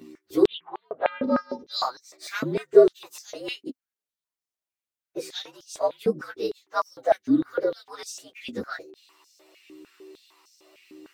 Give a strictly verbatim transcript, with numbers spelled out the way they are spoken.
সামনের দলকে ছাড়িয়ে শারীরিক সংযোগ ঘটে তখন তা দুর্ঘটনা বলে স্বীকৃত হয়।